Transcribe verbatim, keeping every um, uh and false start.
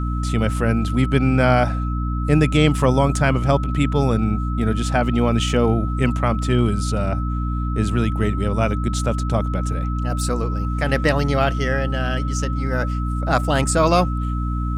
to you, my friend. We've been uh, in the game for a long time of helping people, and you know, just having you on the show impromptu is uh, is really great. We have a lot of good stuff to talk about today. Absolutely. Kind of bailing you out here, and uh, you said you are uh, flying solo?